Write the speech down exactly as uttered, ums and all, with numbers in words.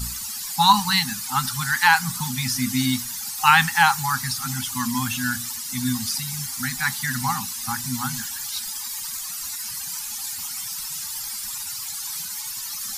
Follow Landon on Twitter at McCoolBCB. I'm at Marcus underscore Mosher, and we will see you right back here tomorrow talking linebackers.